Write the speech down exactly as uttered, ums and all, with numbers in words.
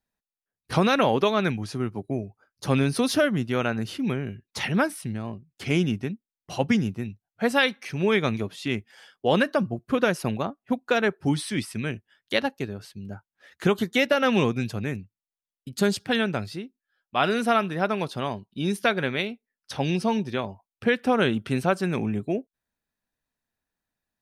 변화를 얻어가는 모습을 보고 저는 소셜미디어라는 힘을 잘만 쓰면 개인이든 법인이든 회사의 규모에 관계없이 원했던 목표 달성과 효과를 볼 수 있음을 깨닫게 되었습니다. 그렇게 깨달음을 얻은 저는 이천십팔 년 당시 많은 사람들이 하던 것처럼 인스타그램에 정성 들여 필터를 입힌 사진을 올리고